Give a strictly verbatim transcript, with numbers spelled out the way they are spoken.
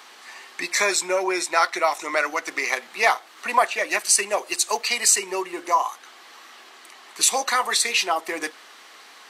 because no is knock it off no matter what the behavior. Yeah, pretty much, yeah, you have to say no. It's okay to say no to your dog. This whole conversation out there that